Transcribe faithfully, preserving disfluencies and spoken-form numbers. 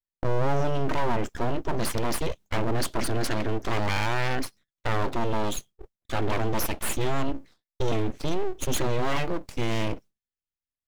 un revolcón, por decirlo así. Algunas personas salieron trasladas, a otros los cambiaron de sección, y en fin, sucedió algo que